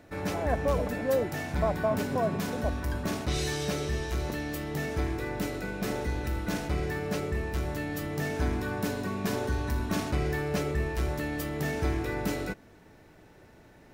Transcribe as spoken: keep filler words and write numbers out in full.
É, só o D J, passar no fone.